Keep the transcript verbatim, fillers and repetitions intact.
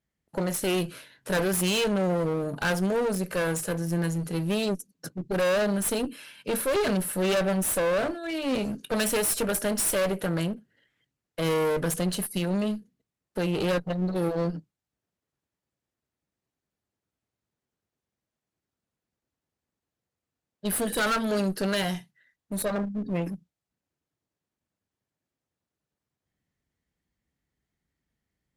comecei traduzindo as músicas, traduzindo as entrevistas, procurando, assim, e fui indo, fui avançando e comecei a assistir bastante série também, é, bastante filme. Fui eu vendo. E funciona muito, né? Funciona muito mesmo.